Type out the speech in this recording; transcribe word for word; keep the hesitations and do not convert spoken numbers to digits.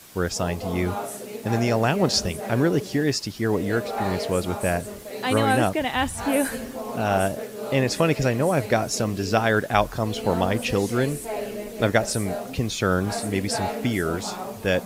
were assigned to you. And then the allowance thing. I'm really curious to hear what your experience was with that I know, I was going to ask you. Uh, and it's funny because I know I've got some desired outcomes for my children. I've got some concerns, maybe some fears that